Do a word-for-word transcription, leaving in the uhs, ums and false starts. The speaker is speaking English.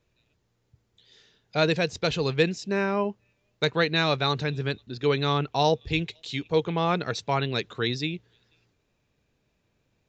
Uh, they've had special events now. Like right now, a Valentine's event is going on. All pink cute Pokemon are spawning like crazy.